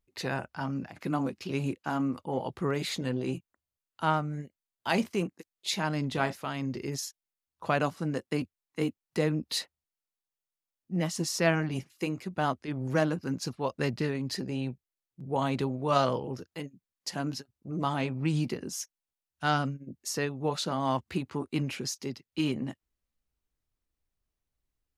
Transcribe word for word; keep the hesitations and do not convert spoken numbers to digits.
uh, um, economically um, or operationally. Um, I think the challenge I find is quite often that they, they don't necessarily think about the relevance of what they're doing to the wider world in terms of my readers. Um, so what are people interested in?